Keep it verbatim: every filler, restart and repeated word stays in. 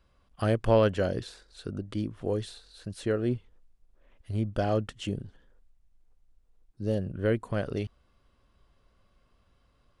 "I apologize," said the deep voice sincerely, and he bowed to June. Then, very quietly,